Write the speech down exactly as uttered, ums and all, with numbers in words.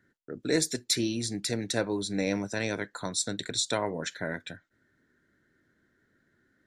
Replace the T's in Tim Tebow's name with any other consonant to get a Star Wars character.